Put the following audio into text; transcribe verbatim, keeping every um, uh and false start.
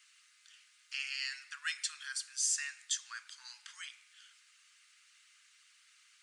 and the ringtone has been sent to my palm pre.